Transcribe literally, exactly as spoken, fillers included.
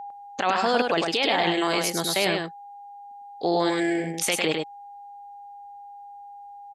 trabajador cualquiera, él no es, no sé, un secretario